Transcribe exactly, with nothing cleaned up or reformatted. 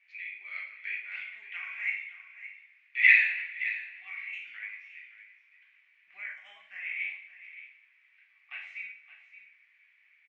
It's nearly worth a beer, man. People die. Yeah, yeah. Why? Crazy. Where are they? I've seen, I've seen